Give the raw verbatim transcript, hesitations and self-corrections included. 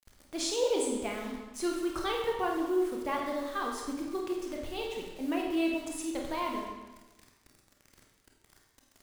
The shade isn't down, so if we climbed up on the roof of that little house, we could look into the pantry and might be able to see the platter.